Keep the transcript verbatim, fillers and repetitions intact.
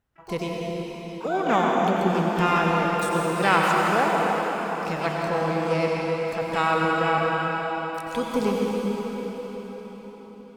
Uno documentale fotografico che raccoglie, cataloga tutte le